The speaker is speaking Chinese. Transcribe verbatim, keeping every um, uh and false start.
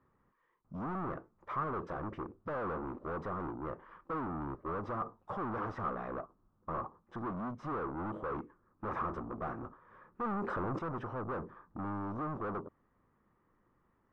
以免他的展品到了你国家里面被你国家扣押下来了啊，这个一介如回，那他怎么办呢？那你可能接着就会问，你英国的